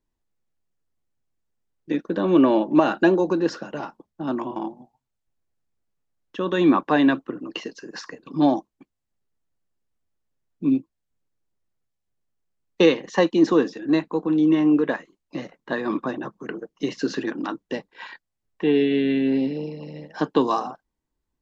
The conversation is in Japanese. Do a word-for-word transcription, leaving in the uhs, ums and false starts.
で、果物、まあ、南国ですから、あの、ちょうど今、パイナップルの季節ですけども、うん、ええ、最近そうですよね。ここにねんぐらい、ええ台湾パイナップル輸出するようになって、で、あとは、